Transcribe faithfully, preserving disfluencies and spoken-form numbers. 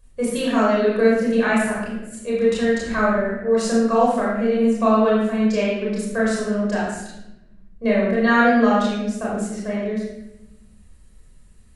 The sea holly would grow through the eye sockets, it would turn to powder, or some golfer hitting his ball one fine day would disperse a little dust. No, but not in lodgings, thought Missus Flanders.